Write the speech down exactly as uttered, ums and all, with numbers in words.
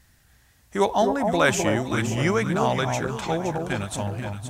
He will only bless you when you acknowledge your total dependence on Him.